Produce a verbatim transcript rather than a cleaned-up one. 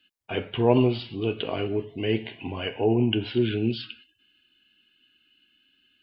I promised that I would make my own decisions.